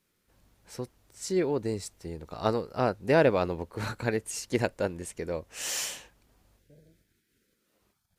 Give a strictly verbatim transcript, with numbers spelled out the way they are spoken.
そっちを電子っていうのか。あの、あ、であればあの僕は加熱式だったんですけど、